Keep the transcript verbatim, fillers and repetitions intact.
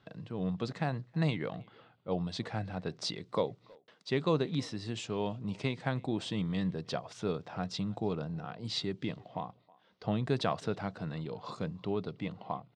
就我们不是看内容，而我们是看它的结构。结构的意思是说，你可以看故事里面的角色，他经过了哪一些变化。同一个角色，他可能有很多的变化。